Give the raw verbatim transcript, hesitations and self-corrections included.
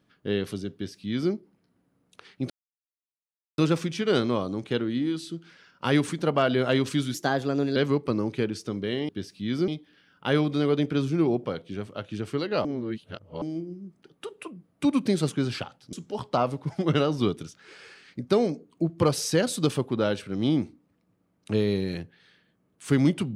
é, fazer pesquisa. Então, eu já fui tirando, ó, não quero isso. Aí eu fui trabalhando, aí eu fiz o estágio lá no Unilever, opa, não quero isso também, pesquisa. Aí o negócio da empresa júnior, opa, aqui já, aqui já foi legal. Tudo, tudo, tudo tem suas coisas chatas, insuportável como eram as outras. Então, o processo da faculdade, para mim, é, foi muito